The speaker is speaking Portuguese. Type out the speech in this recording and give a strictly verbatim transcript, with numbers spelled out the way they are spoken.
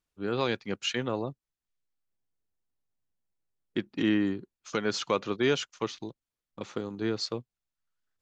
Vês? Alguém tinha piscina lá? E, e foi nesses quatro dias que foste lá? Ou foi um dia só?